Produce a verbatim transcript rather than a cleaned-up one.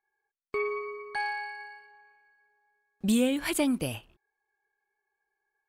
미엘 화장대.